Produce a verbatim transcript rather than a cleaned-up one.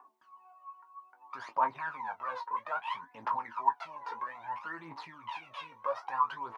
Despite having a breast reduction in twenty fourteen to bring her thirty-two kilogram bust down to a